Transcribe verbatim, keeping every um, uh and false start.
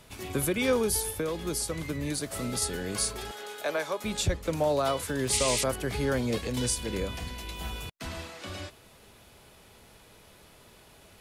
The video is filled with some of the music from the series, and I hope you check them all out for yourself after hearing it in this video.